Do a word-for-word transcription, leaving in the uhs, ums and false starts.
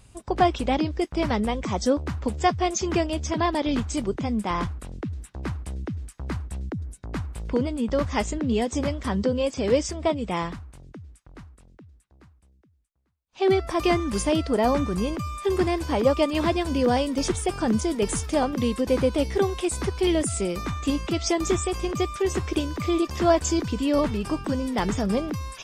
꼬박 기다림 끝에 만난 가족, 복잡한 신경에 참아 말을 잇지 못한다. 보는 이도 가슴 미어지는 감동의 재회 순간이다. 해외 파견 무사히 돌아온 군인, 흥분한 반려견이 환영 리와인드 십 세컨즈 넥스트 엄 리브데데데 크롬캐스트 클로스, 디 캡션즈 세팅즈 풀스크린 클릭 투워치 비디오. 미국 군인 남성은